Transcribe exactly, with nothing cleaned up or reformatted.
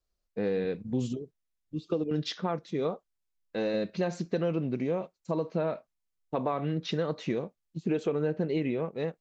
E, buzu buz kalıbını çıkartıyor. E, plastikten arındırıyor. Salata tabağının içine atıyor. Bir süre sonra zaten eriyor ve